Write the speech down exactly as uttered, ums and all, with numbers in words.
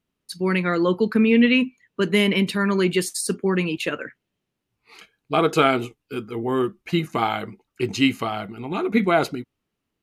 supporting our local community, but then internally just supporting each other. A lot of times the word P five and G five, and a lot of people ask me,